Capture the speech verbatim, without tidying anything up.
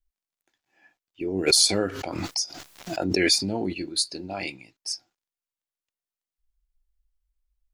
You're a serpent, and there's no use denying it.